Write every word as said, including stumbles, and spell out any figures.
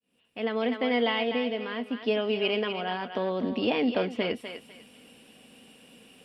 El amor está en el aire y demás, y quiero vivir enamorada todo el día, entonces